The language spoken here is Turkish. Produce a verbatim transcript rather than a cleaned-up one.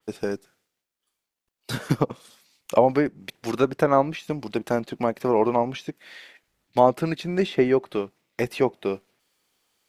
Evet, evet. Ama böyle, burada bir tane almıştım. Burada bir tane Türk marketi var. Oradan almıştık. Mantının içinde şey yoktu. Et yoktu.